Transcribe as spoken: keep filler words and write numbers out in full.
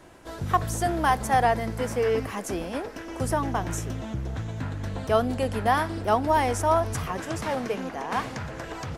합승마차라는 뜻을 가진 구성 방식. 연극이나 영화에서 자주 사용됩니다.